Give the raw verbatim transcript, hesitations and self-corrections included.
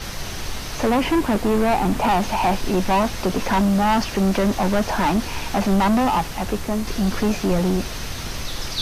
Selection criteria and tests has evolved to become more stringent over time as the number of applicants increase yearly.